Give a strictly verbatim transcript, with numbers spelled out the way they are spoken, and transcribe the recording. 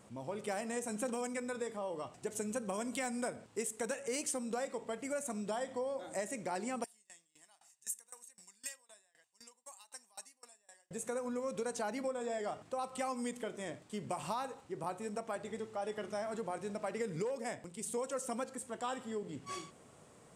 माहौल क्या है, नए संसद भवन के अंदर देखा होगा, जब संसद भवन के अंदर इस कदर एक समुदाय को, पर्टिकुलर समुदाय को ऐसे गालियां बकी जाएंगी है ना, जिस कदर उसे मुल्ले बोला जाएगा, उन लोगों को आतंकवादी बोला जाएगा, जिस कदर उन लोगों को दुराचारी बोला जाएगा, तो आप क्या उम्मीद करते हैं कि बाहर ये भारतीय जनता पार्टी के जो कार्यकर्ता हैं और जो भारतीय जनता पार्टी के लोग हैं, उनकी सोच और समझ किस प्रकार की होगी।